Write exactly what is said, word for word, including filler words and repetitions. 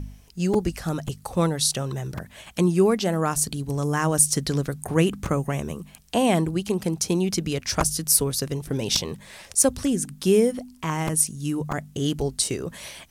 You will become a Cornerstone member, and your generosity will allow us to deliver great programming, and we can continue to be a trusted source of information. So please give as you are able to.